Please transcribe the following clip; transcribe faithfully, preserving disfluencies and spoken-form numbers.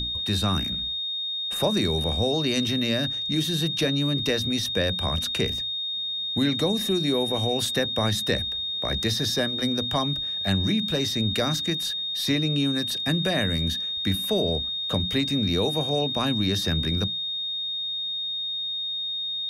design. For the overhaul, the engineer uses a genuine DESME spare parts kit. We'll go through the overhaul step by step by disassembling the pump and replacing gaskets, sealing units and bearings before completing the overhaul by reassembling the